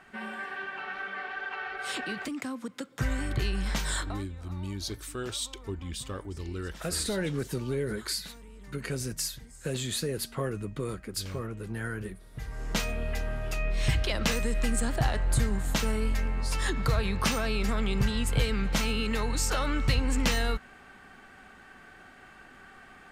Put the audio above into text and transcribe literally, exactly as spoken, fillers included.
You think I would look pretty with the music first, or do you start with the lyric first? I started with the lyrics because it's, as you say, it's part of the book. It's yeah. part of the narrative. Can't bear the things I've had to face. Got you crying on your knees in pain. Oh, some things never